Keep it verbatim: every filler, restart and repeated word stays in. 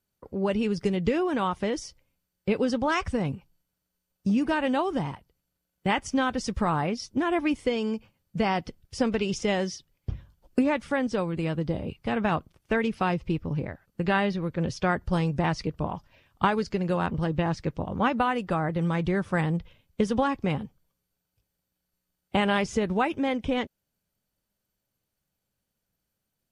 what he was going to do in office, it was a black thing. You got to know that. That's not a surprise. Not everything that somebody says. We had friends over the other day. Got about thirty-five people here. The guys who were going to start playing basketball. I was going to go out and play basketball. My bodyguard and my dear friend is a black man. And I said, white men can't